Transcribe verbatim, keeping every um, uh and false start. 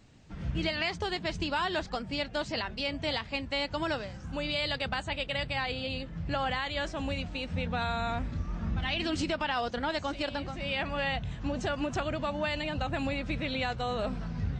¿Y del resto de festival, los conciertos, el ambiente, la gente, cómo lo ves? Muy bien, lo que pasa que creo que ahí los horarios son muy difíciles para... Para ir de un sitio para otro, ¿no? De concierto sí, en concierto. Sí, es muy, mucho, muchos grupos buenos y entonces es muy difícil ir a todo.